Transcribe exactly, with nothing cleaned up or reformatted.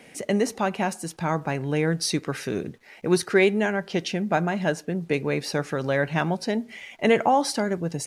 And this podcast is powered by Laird Superfood. It was created in our kitchen by my husband, big wave surfer Laird Hamilton, and it all started with a